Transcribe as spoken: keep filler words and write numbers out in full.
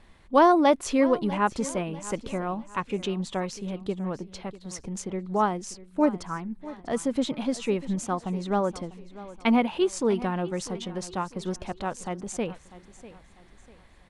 Well, let's hear what you have to say, said Carol, after James Darcy had given what the detectives considered was, for the time, a sufficient history of himself and his relative, and had hastily gone over such of the stock as was kept outside the safe.